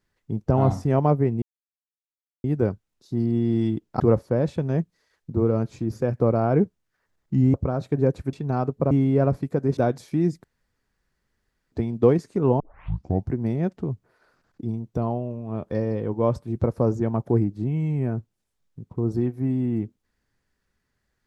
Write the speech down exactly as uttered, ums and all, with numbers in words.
Então, Ah, assim, é uma avenida que a prefeitura fecha, né, durante certo horário e a prática de atividade nado para e ela fica de atividades físicas. Tem dois quilômetros de comprimento, então é, eu gosto de ir para fazer uma corridinha, inclusive.